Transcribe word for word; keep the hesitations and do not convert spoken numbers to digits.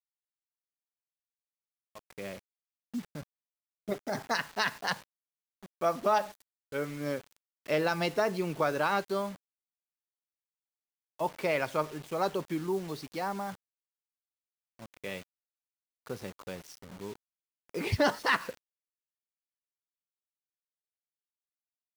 Ok. Papà, um, è la metà di un quadrato. Ok, la sua, il suo lato più lungo si chiama? Ok. Cos'è questo?